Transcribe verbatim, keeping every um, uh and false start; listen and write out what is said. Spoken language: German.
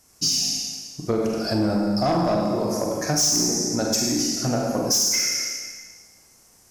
wirkt eine Armbanduhr von Casio natürlich anachronistisch.